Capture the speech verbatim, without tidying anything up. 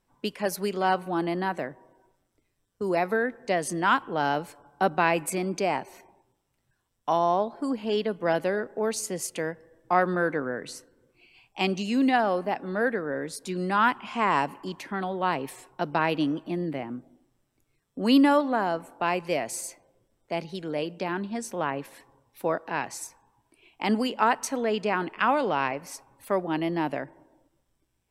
because we love one another. Whoever does not love abides in death. All who hate a brother or sister are murderers, and you know that murderers do not have eternal life abiding in them. We know love by this, that he laid down his life for us, and we ought to lay down our lives for one another.